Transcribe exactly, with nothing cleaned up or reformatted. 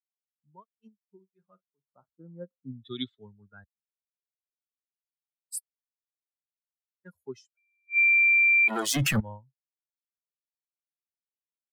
با این توضیحات خوشبختانه میاد اینطوری فرمول بندی خوش لوژیک ما